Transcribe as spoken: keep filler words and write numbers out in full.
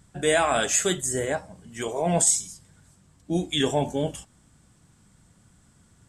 Albert Schweitzer du Raincy, où il rencontre